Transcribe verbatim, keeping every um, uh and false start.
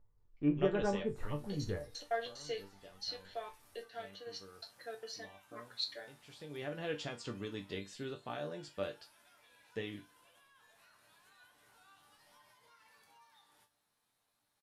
얘기하다 나한테 자꾸 이래. Interesting. We haven't had a chance to really dig through the filings, but they